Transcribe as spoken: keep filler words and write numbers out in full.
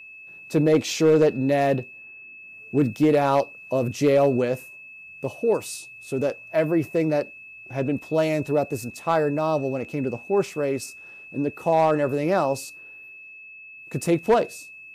to make sure that Ned would get out of jail with the horse, so that everything that had been planned throughout this entire novel when it came to the horse race and the car and everything else could take place.